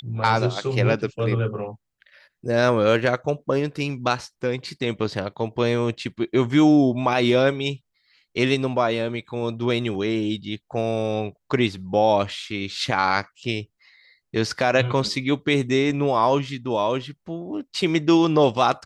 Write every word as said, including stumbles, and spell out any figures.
Ah, Mas eu não, sou aquela muito do fã do Play. LeBron. Não, eu já acompanho tem bastante tempo, assim, acompanho, tipo, eu vi o Miami, ele no Miami com o Dwayne Wade, com Chris Bosh, Shaq, e os caras Uhum. conseguiu perder no auge do auge pro time do novato